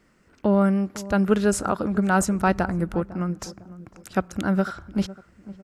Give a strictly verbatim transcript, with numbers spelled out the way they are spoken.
Und dann wurde das auch im Gymnasium weiter angeboten und ich habe dann einfach nicht